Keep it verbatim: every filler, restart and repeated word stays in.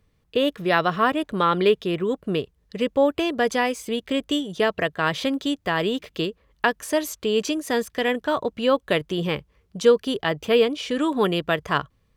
एक व्यावहारिक मामले के रूप में, रिपोर्टें बजाय स्वीकृति या प्रकाशन की तारीख के अक्सर स्टेजिंग संस्करण का उपयोग करती हैं, जो कि अध्ययन शुरू होने पर था।